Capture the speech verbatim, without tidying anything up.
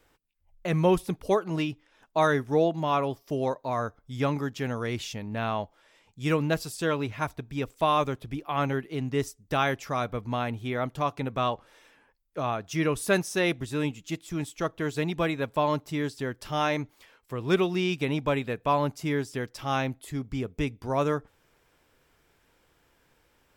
and most importantly, are a role model for our younger generation. Now, you don't necessarily have to be a father to be honored in this diatribe of mine here. I'm talking about uh, judo sensei, Brazilian jiu-jitsu instructors, anybody that volunteers their time for Little League, anybody that volunteers their time to be a big brother.